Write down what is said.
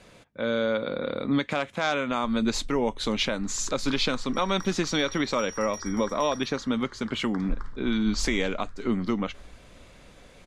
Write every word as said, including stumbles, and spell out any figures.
Uh, de här karaktärerna använder språk som känns, alltså det känns som, ja men precis som jag tror vi sa det i förra avsnittet, ja ah, det känns som en vuxen person uh, ser att ungdomar